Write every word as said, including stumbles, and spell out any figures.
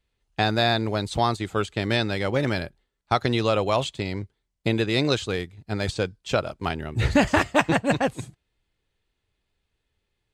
And then when Swansea first came in, they go, wait a minute, how can you let a Welsh team into the English league? And they said, shut up, mind your own business. That's